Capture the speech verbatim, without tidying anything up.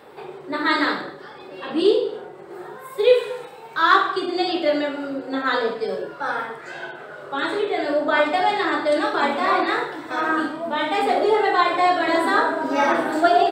नहाना, अभी सिर्फ आप कितने लीटर में नहा लेते हो? पाँच पाँच लीटर में। वो बाल्टा में नहाते हो ना, बाल्टा है ना? हाँ। बाल्टा, जब भी हमें बाल्टा है बड़ा सा, वो